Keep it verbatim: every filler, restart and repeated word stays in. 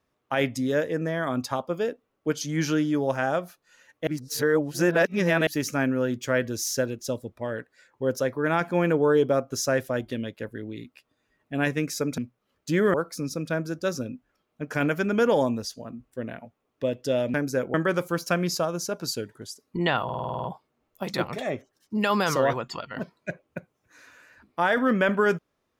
idea in there on top of it, which usually you will have. And I think Deep Space Nine really tried to set itself apart, where it's like, we're not going to worry about the sci-fi gimmick every week. And I think sometimes it works and sometimes it doesn't. I'm kind of in the middle on this one for now. But um, sometimes that remember the first time you saw this episode, Kristen? No, I don't. Okay. No memory so, whatsoever. I remember